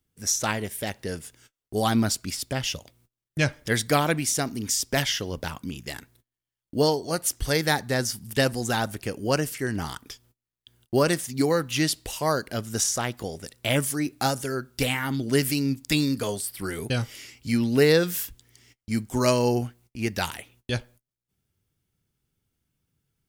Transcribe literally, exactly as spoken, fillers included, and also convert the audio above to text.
the side effect of, well, I must be special. Yeah. There's got to be something special about me then. Well, let's play that des- devil's advocate. What if you're not? What if you're just part of the cycle that every other damn living thing goes through? Yeah. You live, you grow, you die. Yeah.